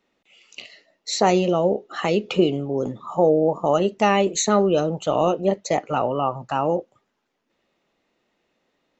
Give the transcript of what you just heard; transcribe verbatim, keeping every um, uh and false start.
細佬喺屯門浩海街收養左一隻流浪狗